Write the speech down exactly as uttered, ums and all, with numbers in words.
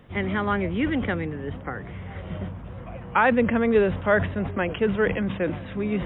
And how long have you been coming to this park? I've been coming to this park since my kids were infants. We used